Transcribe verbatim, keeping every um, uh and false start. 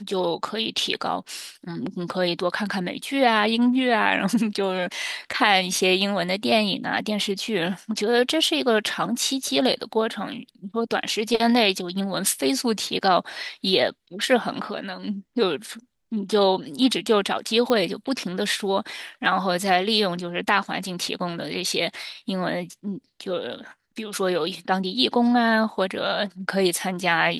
就可以提高。嗯，你可以多看看美剧啊、英剧啊，然后就是看一些英文的电影啊、电视剧。我觉得这是一个长期积累的过程。你说短时间内就英文飞速提高，也不是很可能。就你就一直就找机会，就不停的说，然后再利用就是大环境提供的这些英文，嗯，就比如说有当地义工啊，或者你可以参加